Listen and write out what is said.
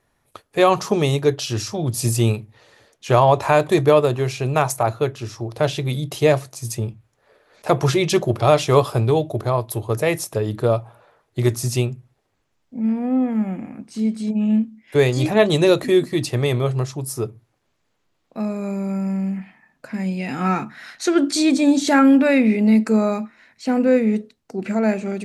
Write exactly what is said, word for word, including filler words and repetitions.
非常出名一个指数基金，然后它对标的就是纳斯达克指数，它是一个 E T F 基金，它不是一只股票，它是有很多股票组合在一起的一个一个基金。嗯，基金，对，你基，看看你那个 Q Q Q 前面有没有什么数字？嗯、看一眼啊，是不是基金相对于那个相对于股票来说？